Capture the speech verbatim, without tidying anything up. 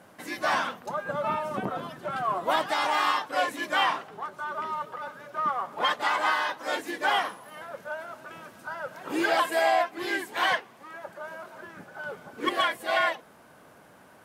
Ouattara président. Ouattara président. Ouattara président. U S A plus un. U S A.